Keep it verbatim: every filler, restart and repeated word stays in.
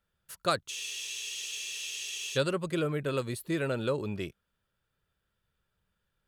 కచ్ చదరపు కిలోమీటర్ల విస్తీర్ణంలో ఉంది.